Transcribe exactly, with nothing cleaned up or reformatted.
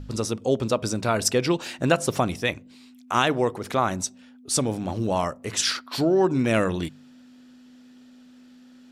Opens, opens up his entire schedule. And that's the funny thing. I work with clients, some of them who are extraordinarily